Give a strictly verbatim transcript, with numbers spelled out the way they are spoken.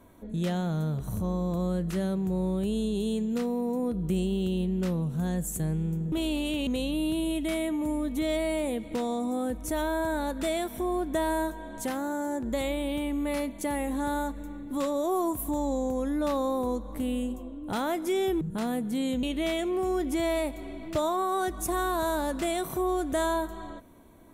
या ख्वाजा मोइनुद्दीन हसन में मेरे मुझे पहुँचा दे खुदा, चादर में चढ़ा वो फूलों की। आज आज मेरे मुझे पहुँचा दे खुदा।